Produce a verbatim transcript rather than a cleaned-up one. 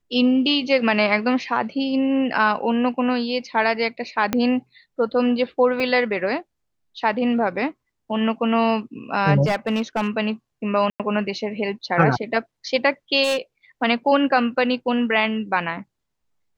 ইন্ডি যে মানে একদম স্বাধীন, আহ অন্য কোনো ইয়ে ছাড়া যে একটা স্বাধীন প্রথম যে ফোর হুইলার বেরোয় স্বাধীনভাবে, অন্য কোনো হ্যাঁ, জাপানিজ কোম্পানি কিংবা অন্য কোনো দেশের হেল্প ছাড়া, না সেটা সেটা কে, মানে কোন কোম্পানি কোন ব্র্যান্ড বানায়?